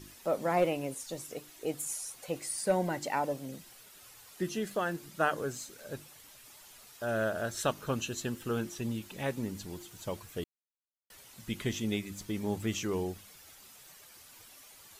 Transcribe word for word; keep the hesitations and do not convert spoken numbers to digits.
but writing is just, it it's, takes so much out of me. Did you find that was a, a, a subconscious influence in you heading in towards photography because you needed to be more visual?